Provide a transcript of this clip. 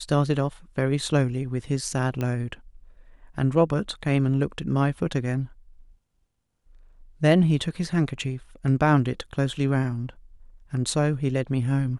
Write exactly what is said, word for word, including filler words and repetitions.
started off very slowly with his sad load, and Robert came and looked at my foot again. Then he took his handkerchief and bound it closely round, and so he led me home.